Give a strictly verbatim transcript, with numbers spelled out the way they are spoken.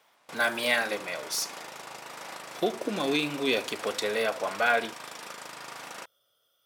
na miale meusi. Huku mawingu yakipotelea kwa mbali,